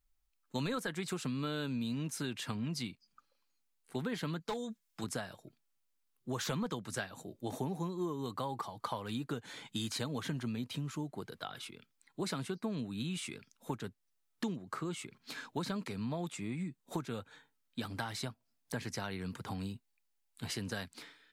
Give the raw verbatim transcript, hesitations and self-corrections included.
我没有在追求什么名次成绩，我为什么都不在乎？我什么都不在乎，我浑浑噩噩高考，考了一个以前我甚至没听说过的大学。我想学动物医学或者动物科学，我想给猫绝育或者养大象，但是家里人不同意。那现在